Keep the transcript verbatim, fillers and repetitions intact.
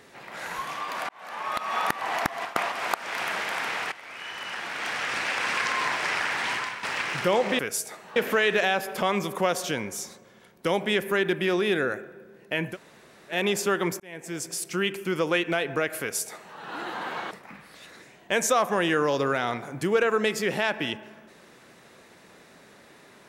Don't be afraid to ask tons of questions. Don't be afraid to be a leader. And don't let any circumstances streak through the late night breakfast. And sophomore year rolled around. Do whatever makes you happy.